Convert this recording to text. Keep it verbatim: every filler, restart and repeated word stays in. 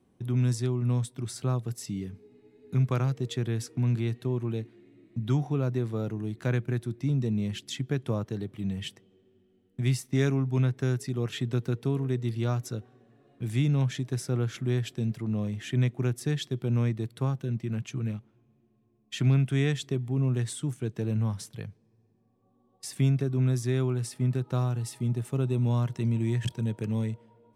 Dumnezeul nostru, slavă ție! Împărate ceresc, mângâietorule, Duhul adevărului, care pretutindeni ești și pe toate le plinești. Vistierul bunătăților și dătătorule de viață, vino și te sălășluiește întru noi și ne curățește pe noi de toată întinăciunea și mântuiește bunule sufletele noastre. Sfinte Dumnezeule, Sfinte tare, Sfinte fără de moarte, miluiește-ne pe noi,